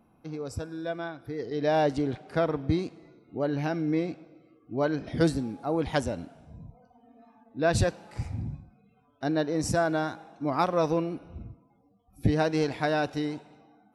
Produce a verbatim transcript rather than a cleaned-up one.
وسلم في علاج الكرب والهم والحزن أو الحزن. لا شك أن الإنسان معرض في هذه الحياة